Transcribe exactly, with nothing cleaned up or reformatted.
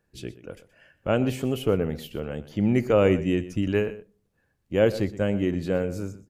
gelecekler. Ben de şunu söylemek istiyorum. Yani kimlik aidiyetiyle gerçekten geleceğinizi